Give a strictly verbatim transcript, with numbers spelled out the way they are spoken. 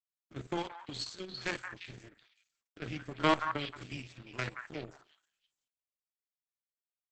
The thought was so dreadful to him that he forgot about the heat and went forth.